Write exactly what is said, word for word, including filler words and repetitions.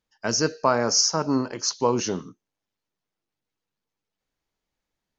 as if by a sudden explosion.